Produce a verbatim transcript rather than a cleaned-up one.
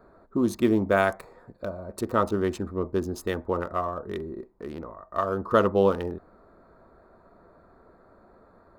who's giving back uh, to conservation from a business standpoint are, you know, are incredible, and